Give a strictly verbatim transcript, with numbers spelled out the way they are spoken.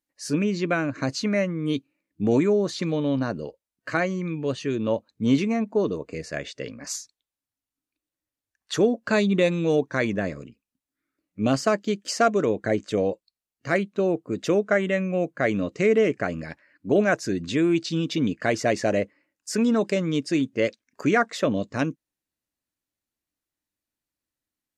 墨地板八面に催し物など会員募集の二次元コードを掲載しています。町会連合会だより、正木喜三郎会長、台東区町会連合会の定例会がごがつじゅういちにちに開催され、次の件について区役所の担